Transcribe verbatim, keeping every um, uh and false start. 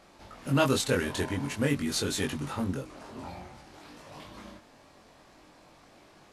Another stereotyping which may be associated with hunger.